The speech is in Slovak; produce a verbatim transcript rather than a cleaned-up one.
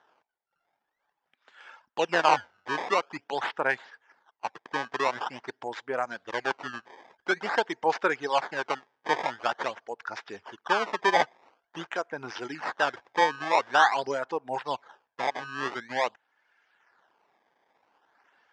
Poďme na desiatý postreh a potom budú nejaké pozbierané drobotiny. Ten desiatý postreh je vlastne to, to som začal v podcaste. Koho sa teda týka ten zlý start, to je nula dva, alebo ja to možno tam nie je nula dva.